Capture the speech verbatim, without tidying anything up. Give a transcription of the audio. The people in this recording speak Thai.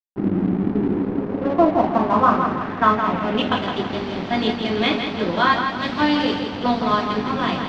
คุณสมพงษ์ระหว่างเราสองคนนี่ปกติเป็นสนิทกันไหมหรือว่าไม่ค่อยลงรอยกันเท่าไหร่